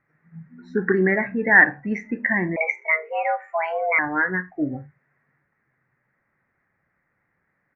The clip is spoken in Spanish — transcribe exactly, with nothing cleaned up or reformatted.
Su primera gira artística en el extranjero fue en La Habana, Cuba.